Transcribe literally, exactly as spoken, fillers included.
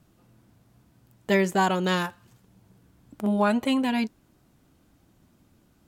there's that on that. One thing that I